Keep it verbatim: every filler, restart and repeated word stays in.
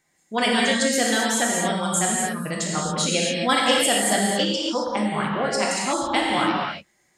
one eight hundred, two seven zero, seven one one seven for Confidential Health of Michigan. one eight seven seven, eight, HOPE-N Y or text HOPE-N Y.